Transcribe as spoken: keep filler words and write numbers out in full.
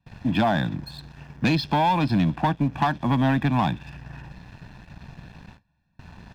Giants. Baseball is an important part of American life.